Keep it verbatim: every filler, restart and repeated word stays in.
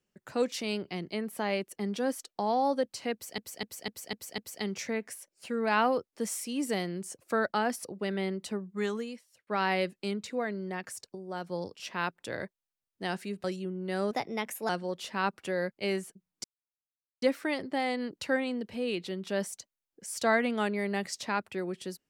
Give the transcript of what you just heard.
coaching and insights and just all the tips, tips, tips, tips, tips, tips and tricks throughout the seasons for us women to really thrive into our next level chapter. Now, if you you know that next level chapter is different than turning the page and just starting on your next chapter, which is